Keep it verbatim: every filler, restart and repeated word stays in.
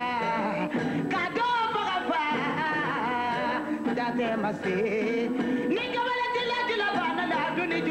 Kado bagafa date mase ni kamala tilla tilla bana la duni